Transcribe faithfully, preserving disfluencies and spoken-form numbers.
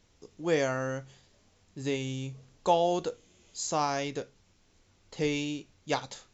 where the God side Teyat